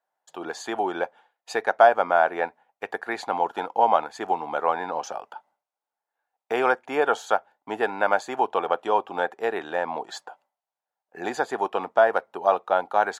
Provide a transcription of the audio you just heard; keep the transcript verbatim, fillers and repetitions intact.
sivuille sekä päivämäärien että Krishnamurtin oman sivunumeroinnin osalta. Ei ole tiedossa, miten nämä sivut olivat joutuneet erilleen muista. Lisäsivut on päivätty alkaen